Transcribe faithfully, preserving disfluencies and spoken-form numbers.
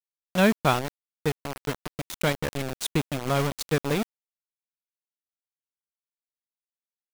No fun, looking straight at him and speaking low and steadily.